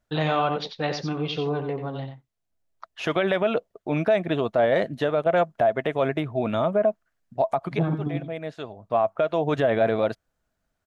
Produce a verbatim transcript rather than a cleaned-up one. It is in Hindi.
है और स्ट्रेस में भी शुगर लेवल है। शुगर लेवल उनका इंक्रीज होता है जब अगर आप डायबिटिक ऑलरेडी हो ना, अगर आप बहु- क्योंकि आप तो डेढ़ हम्म। महीने से हो तो आपका तो हो जाएगा रिवर्स।